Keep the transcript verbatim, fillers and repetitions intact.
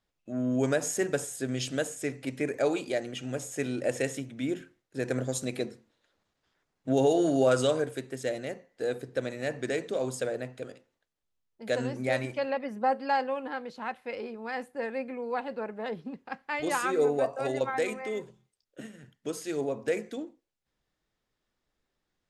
ومثل بس مش مثل كتير قوي، يعني مش ممثل اساسي كبير زي تامر حسني كده. وهو ظاهر في التسعينات، في الثمانينات بدايته او السبعينات كمان. انت كان ناسي ان كان يعني، لابس بدله لونها مش عارفه ايه وقاس رجله واحد واربعين. اي يا بصي عم هو ما تقولي هو معلومات. بدايته بصي هو بدايته